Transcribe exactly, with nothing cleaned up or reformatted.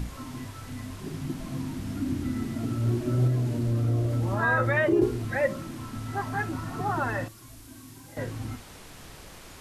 Red, red, come on.